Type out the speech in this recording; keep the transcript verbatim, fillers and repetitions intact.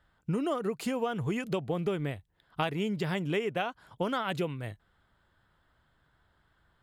ᱱᱩᱱᱟᱹᱜ ᱨᱩᱠᱷᱤᱭᱟᱹᱣᱟᱱ ᱦᱩᱭᱩᱜ ᱫᱚ ᱵᱚᱱᱫᱚᱭ ᱢᱮ ᱟᱨ ᱤᱧ ᱡᱟᱦᱟᱸᱧ ᱞᱟᱹᱭ ᱮᱫᱟ ᱚᱱᱟ ᱟᱸᱡᱚᱢ ᱢᱮ ᱾